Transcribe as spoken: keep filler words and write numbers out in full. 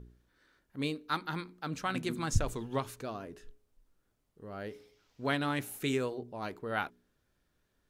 I mean, I'm I'm I'm trying to give myself a rough guide, right? When I feel like we're at